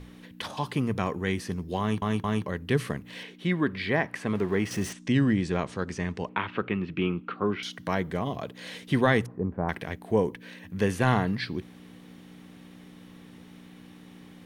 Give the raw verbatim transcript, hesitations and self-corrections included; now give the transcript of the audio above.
talking about race and why why are different. He rejects some of the racist theories about, for example, Africans being cursed by God. He writes, in fact, I quote, "The Zanj,